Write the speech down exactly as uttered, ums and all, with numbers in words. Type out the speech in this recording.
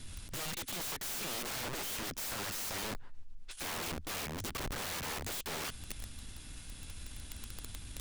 then if you succeed, I wish you'd sell us some fairly big proprietor of the store.